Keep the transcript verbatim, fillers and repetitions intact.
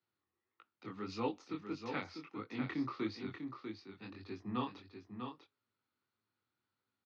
The results of the, the test were inconclusive, inconclusive, and it is not, and it is not